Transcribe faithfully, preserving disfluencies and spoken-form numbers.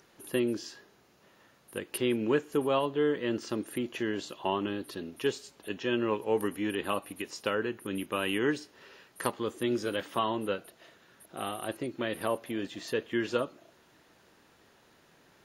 things that came with the welder and some features on it, and just a general overview to help you get started when you buy yours. A couple of things that I found that uh, I think might help you as you set yours up.